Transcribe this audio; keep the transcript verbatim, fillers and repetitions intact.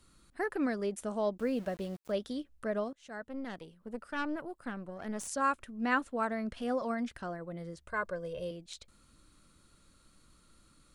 Herkimer leads the whole breed by being flaky, brittle, sharp, and nutty, with a crown that will crumble and a soft, mouth-watering pale orange color when it is properly aged.